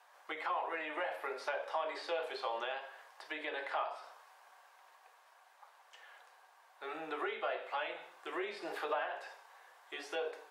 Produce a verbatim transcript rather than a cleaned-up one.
we can't really reference that tiny surface on there to begin a cut. And the rebate plane, the reason for that is that